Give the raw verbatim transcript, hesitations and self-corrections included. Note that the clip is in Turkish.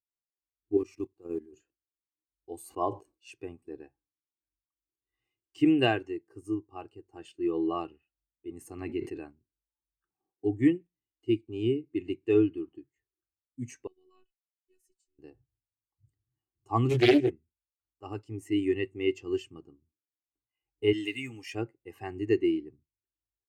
Boşlukta ölür. Oswald Spengler'e. Kim derdi kızıl parke taşlı yollar beni sana getiren? O gün tekniği birlikte öldürdük. Üç babalar yas içinde. Tanrı değilim. Daha kimseyi yönetmeye çalışmadım. Elleri yumuşak efendi de değilim.